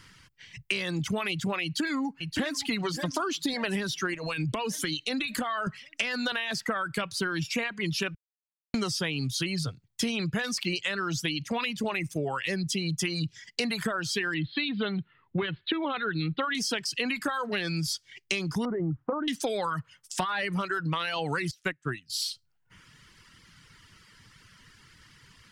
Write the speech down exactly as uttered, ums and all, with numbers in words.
In twenty twenty-two, Penske was the first team in history to win both the IndyCar and the NASCAR Cup Series championship in the same season. Team Penske enters the twenty twenty-four N T T IndyCar Series season with two hundred thirty-six IndyCar wins, including thirty-four five hundred mile race victories.